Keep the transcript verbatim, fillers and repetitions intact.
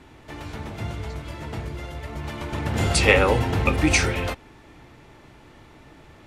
Tale of Betrayal.